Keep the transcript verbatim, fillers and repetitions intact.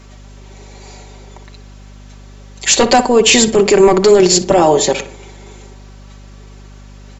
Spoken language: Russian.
что такое чизбургер макдональдс браузер